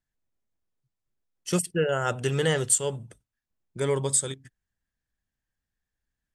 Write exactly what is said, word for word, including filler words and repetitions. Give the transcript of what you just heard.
شفت عبد المنعم اتصاب، جاله رباط صليبي.